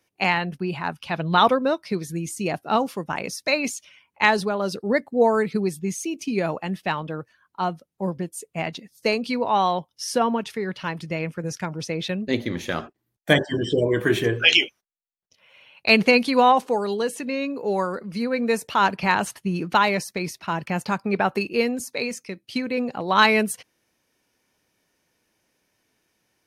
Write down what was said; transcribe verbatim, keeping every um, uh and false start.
And we have Kevin Loudermilk, who is the C F O for Viaspace, as well as Rick Ward, who is the C T O and founder of Orbitz Edge. Thank you all so much for your time today and for this conversation. Thank you, Michelle. Thank you, Michelle. We appreciate it. Thank you. And thank you all for listening or viewing this podcast, the Viaspace podcast, talking about the In-Space Computing Alliance.